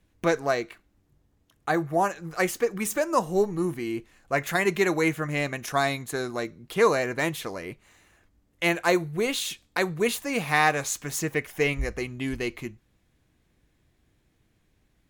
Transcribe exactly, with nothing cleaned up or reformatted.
but like, I want, I spent, we spend the whole movie like trying to get away from him and trying to like kill it eventually. And I wish, I wish they had a specific thing that they knew they could